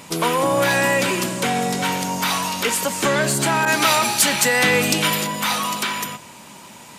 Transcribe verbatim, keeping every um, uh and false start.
Oh wait, it's the first time of today.